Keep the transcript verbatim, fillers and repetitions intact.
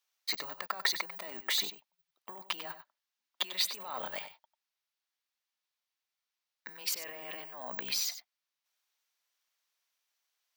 kaksituhattakaksikymmentäyksi. Lukija Kirsti Valve. Miserere nobis.